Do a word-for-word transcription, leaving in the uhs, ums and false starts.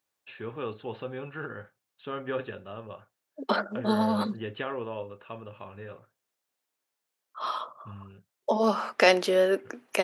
学会了做三明治，虽然比较简单吧，但是哦。也加入到了他们的行列了。嗯。哦，感觉感